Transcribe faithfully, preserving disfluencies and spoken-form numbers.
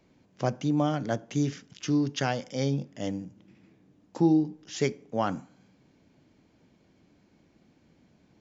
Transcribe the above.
Fatimah Lateef Cheo Chai Eng and Khoo Seok Wan